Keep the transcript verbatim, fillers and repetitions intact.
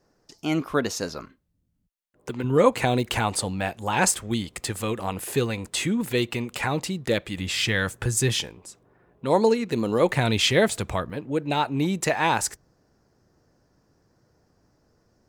and criticism. The Monroe County Council met last week to vote on filling two vacant county deputy sheriff positions. Normally, the Monroe County Sheriff's Department would not need to ask